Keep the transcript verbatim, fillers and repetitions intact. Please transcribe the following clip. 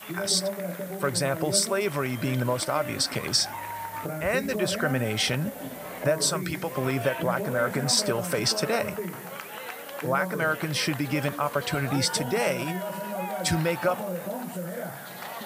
past. For example, slavery being the most obvious case, and the discrimination that some people believe that Black Americans still face today. Black Americans should be given opportunities today to make up